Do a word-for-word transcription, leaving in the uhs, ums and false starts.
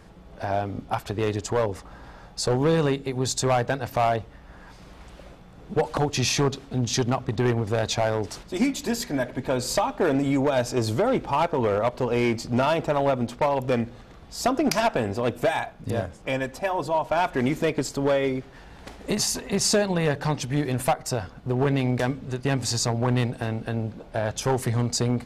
um, after the age of twelve. So really it was to identify what coaches should and should not be doing with their child. It's a huge disconnect because soccer in the U S is very popular up till age nine, ten, eleven, twelve, then something happens like that, yeah. and it tails off after, and you think it's the way... It's, it's certainly a contributing factor, the winning, um, the, the emphasis on winning and, and uh, trophy hunting.